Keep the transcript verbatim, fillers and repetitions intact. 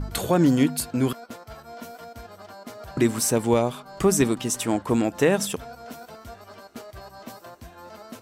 trois minutes, nous... Voulez-vous savoir? Posez vos questions en commentaire sur